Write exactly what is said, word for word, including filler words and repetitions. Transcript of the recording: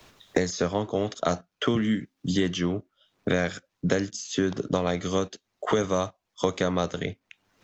Elle se rencontre à Tolu Viejo vers d'altitude dans la grotte Cueva Roca Madre.